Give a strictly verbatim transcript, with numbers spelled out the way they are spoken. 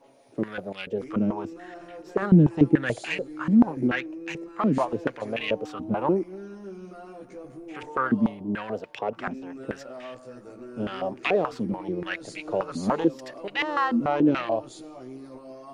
from Living Legends, but I was standing there thinking, like, I, I'm not, like, I probably brought this up on many episodes, but I don't prefer to be known as a podcaster, because um, I also don't even like to be called an artist. Bad. I know.